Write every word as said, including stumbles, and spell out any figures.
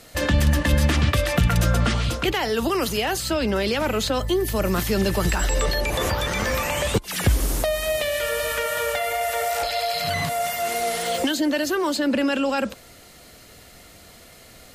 ¿Qué tal? Buenos días, soy Noelia Barroso, información de Cuenca. Nos interesamos en primer lugar